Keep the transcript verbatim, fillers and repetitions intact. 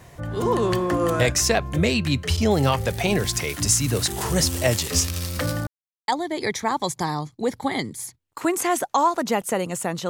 Ooh. Except maybe peeling off the painter's tape to see those crisp edges. Elevate your travel style with Quince. Quince has all the jet-setting essentials